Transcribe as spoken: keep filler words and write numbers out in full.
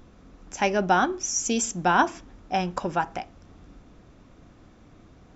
Tigerbalm Sitz Bath and Convatec